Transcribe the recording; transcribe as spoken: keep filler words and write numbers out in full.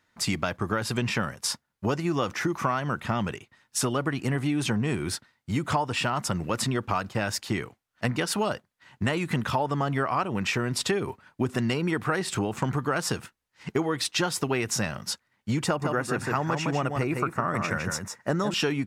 To you by Progressive Insurance. Whether you love true crime or comedy, celebrity interviews or news, you call the shots on what's in your podcast queue. And guess what? Now you can call them on your auto insurance too with the Name Your Price tool from Progressive. It works just the way it sounds. You tell Progressive, tell Progressive how much how you want to pay, pay for car insurance, insurance, and they'll show you